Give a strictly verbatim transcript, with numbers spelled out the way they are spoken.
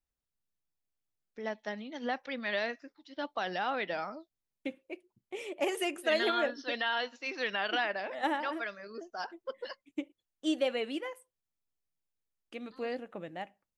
Platanina es la primera vez que escucho esa palabra. Es extraño, Suena, pero... suena, sí, suena rara. No, Ajá. pero me gusta. ¿Y de bebidas? ¿Qué me puedes recomendar?